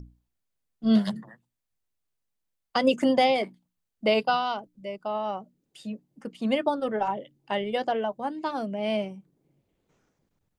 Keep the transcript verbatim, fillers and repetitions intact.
음. 아니, 근데 내가, 내가 비, 그 비밀번호를 알, 알려달라고 한 다음에